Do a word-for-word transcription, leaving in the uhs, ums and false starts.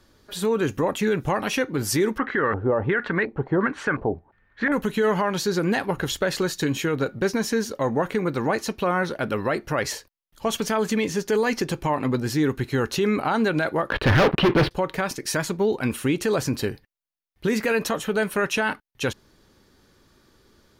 This episode is brought to you in partnership with Xero Procure, who are here to make procurement simple. Xero Procure harnesses a network of specialists to ensure that businesses are working with the right suppliers at the right price. Hospitality Meets is delighted to partner with the Xero Procure team and their network to help keep this podcast accessible and free to listen to. Please get in touch with them for a chat. Just